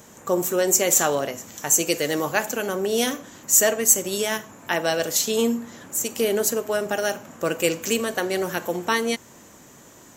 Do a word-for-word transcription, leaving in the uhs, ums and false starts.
confluencia de sabores. Así que tenemos gastronomía, cervecería, aubergine, así que no se lo pueden perder porque el clima también nos acompaña.